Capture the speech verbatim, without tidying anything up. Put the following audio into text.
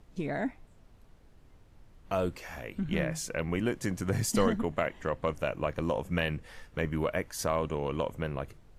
here. Okay, mm-hmm. yes, and we looked into the historical backdrop of that. Like, a lot of men maybe were exiled, or a lot of men like